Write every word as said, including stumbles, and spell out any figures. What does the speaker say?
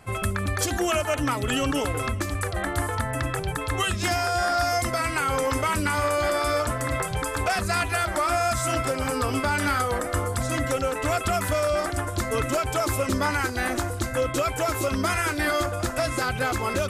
Chukula but Mauri Yondo. Banao, banao. Bazada boss, Sunkono, banao. Sunkono, Totofo, or Totofo, banane, or Totofo, banane. Bazada Bondo